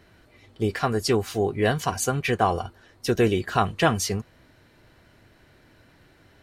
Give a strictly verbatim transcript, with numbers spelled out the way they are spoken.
李抗的舅父袁法僧知道了，就对李抗杖刑。